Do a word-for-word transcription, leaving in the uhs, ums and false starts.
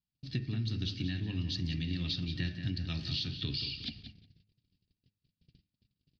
Té plans de destinar-ho a l'ensenyament i a la sanitat, entre d'altres sectors.